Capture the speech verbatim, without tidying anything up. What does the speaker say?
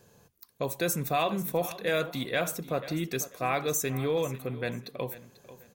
Auf dessen Farben focht er die erste Partie des Prager Senioren-Convent auf.